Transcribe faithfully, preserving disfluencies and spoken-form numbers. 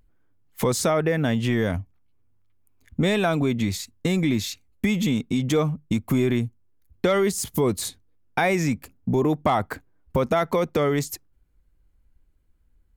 For southern Nigeria, main languages: English, Pidgin, Ijaw, Ikwere. Tourist spots: Isaac, Boro Park, Port Harcourt Tourist